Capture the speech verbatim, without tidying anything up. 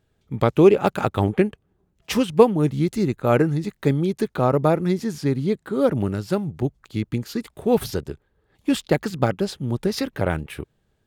بطور اکھ اکاؤنٹنٹ، چھس بہٕ مالیٲتی ریکارڈن ہنٛز کمی تہٕ کارٕبارن ہنٛز ذریعہٕ غیر منظم بُک کیپنگ سۭتۍ خوفزدہ، یس ٹیکس برنس متٲثر کران چھ۔